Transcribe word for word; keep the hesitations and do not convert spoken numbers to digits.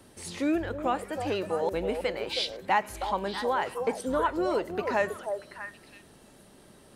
strewn across the table when we finish. That's common to us. It's not rude because